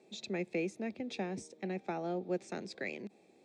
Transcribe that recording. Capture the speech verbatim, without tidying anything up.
to my face, neck, and chest, and I follow with sunscreen.